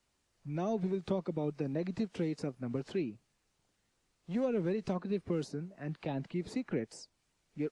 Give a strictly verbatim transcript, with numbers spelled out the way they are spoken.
Now we will talk about the negative traits of number three. You are a very talkative person and can't keep secrets. You're